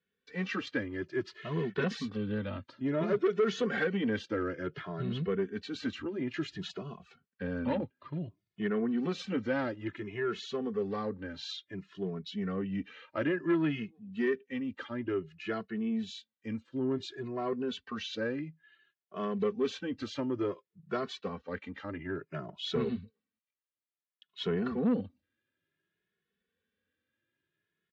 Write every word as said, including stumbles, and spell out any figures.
interesting. It, it's I will definitely do that. You know, cool. There's some heaviness there at times, mm-hmm. but it, it's just it's really interesting stuff. And oh, cool. You know, when you listen to that, you can hear some of the loudness influence. You know, you I didn't really get any kind of Japanese influence in loudness per se, um, but listening to some of the that stuff, I can kind of hear it now. So, mm. so yeah, cool.